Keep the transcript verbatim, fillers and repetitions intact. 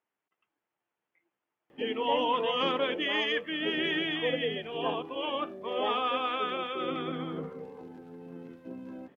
In odor divino tu